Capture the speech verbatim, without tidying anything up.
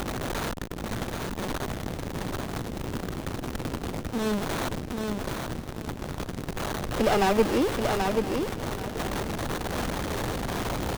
الألعاب الإيه؟ الألعاب الإيه؟